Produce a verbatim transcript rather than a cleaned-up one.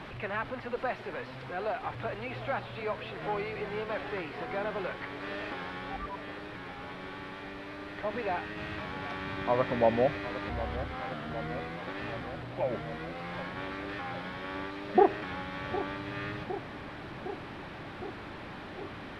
It can happen to the best of us. Now look, I've put a new strategy option for you in the M F D, so go and have a look. Copy that. I reckon one more. I reckon one more. I reckon one more. Whoa.